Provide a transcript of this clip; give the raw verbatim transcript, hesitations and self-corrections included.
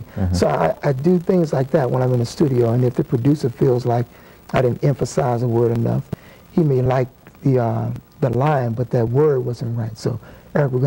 Mm-hmm. So I, I do things like that when I'm in the studio, and if the producer feels like I didn't emphasize a word enough, he may like the, uh, the line, but that word wasn't right. So, Eric, we're